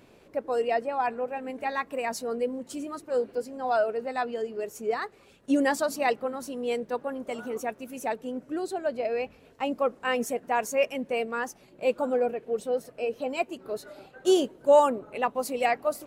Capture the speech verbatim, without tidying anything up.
que podría llevarlo realmente a la creación de muchísimos productos innovadores de la biodiversidad y una sociedad del conocimiento con inteligencia artificial que incluso lo lleve a, a insertarse en temas eh, como los recursos eh, genéticos y con la posibilidad de construir